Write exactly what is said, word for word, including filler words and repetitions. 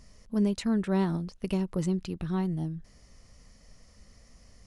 When they turned round, the gap was empty behind them.